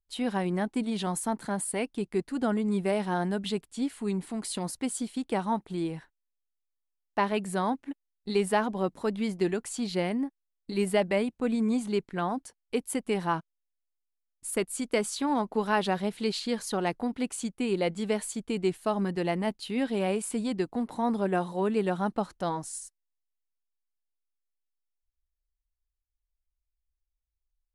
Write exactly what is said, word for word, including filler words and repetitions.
nature a une intelligence intrinsèque et que tout dans l'univers a un objectif ou une fonction spécifique à remplir. Par exemple, les arbres produisent de l'oxygène, les abeilles pollinisent les plantes, et cetera. Cette citation encourage à réfléchir sur la complexité et la diversité des formes de la nature et à essayer de comprendre leur rôle et leur importance.